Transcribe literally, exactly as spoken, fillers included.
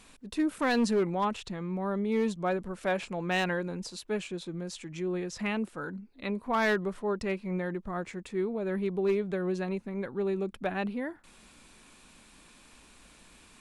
The two friends who had watched him, more amused by the professional manner than suspicious of Mister Julius Handford, inquired before taking their departure too whether he believed there was anything that really looked bad here.